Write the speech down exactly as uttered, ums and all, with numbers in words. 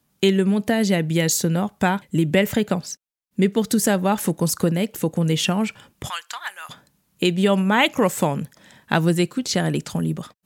et le montage et habillage sonore par Les Belles Fréquences. Mais pour tout savoir, faut qu'on se connecte, faut qu'on échange. Prends le temps alors. Et bien, microphone. À vos écoutes, chers électrons libres.